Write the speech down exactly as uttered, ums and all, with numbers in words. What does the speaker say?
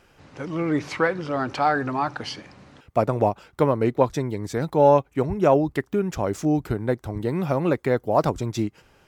That literally threatens our entire democracy. 拜登話：今日美國正形成一個擁有極端財富、權力同影響力嘅寡頭政治。